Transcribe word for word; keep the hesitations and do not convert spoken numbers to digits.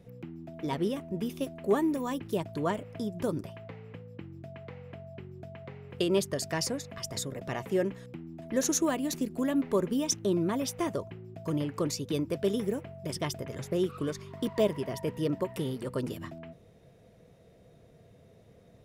La vía dice cuándo hay que actuar y dónde. En estos casos, hasta su reparación, los usuarios circulan por vías en mal estado, con el consiguiente peligro, desgaste de los vehículos y pérdidas de tiempo que ello conlleva.